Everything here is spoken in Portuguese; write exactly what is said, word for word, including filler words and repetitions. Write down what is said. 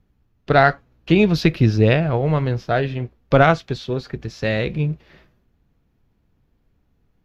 para quem você quiser, ou uma mensagem para as pessoas que te seguem.